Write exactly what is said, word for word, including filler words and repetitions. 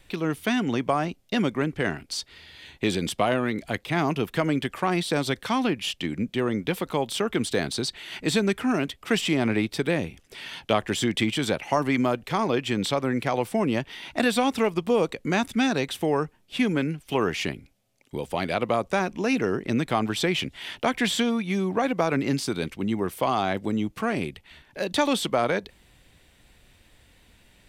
family by immigrant parents. His inspiring account of coming to Christ as a college student during difficult circumstances is in the current Christianity Today. Doctor Sue teaches at Harvey Mudd College in Southern California and is author of the book Mathematics for Human Flourishing. We'll find out about that later in the conversation. Doctor Sue, you write about an incident when you were five when you prayed. Uh, tell us about it.